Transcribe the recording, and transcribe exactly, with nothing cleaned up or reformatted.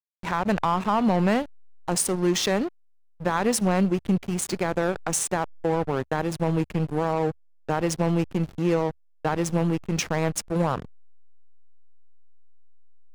have an aha moment, a solution, that is when we can piece together a step forward. That is when we can grow. That is when we can heal. That is when we can transform.